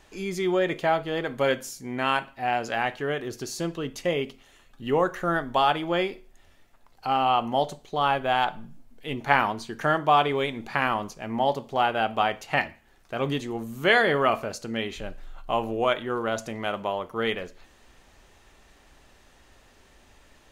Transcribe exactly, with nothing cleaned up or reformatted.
Easy way to calculate it, but it's not as accurate, is to simply take your current body weight, uh, multiply that in pounds, your current body weight in pounds, and multiply that by ten. That'll get you a very rough estimation of what your resting metabolic rate is.